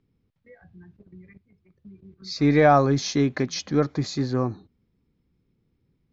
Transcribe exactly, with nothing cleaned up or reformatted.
сериал ищейка четвертый сезон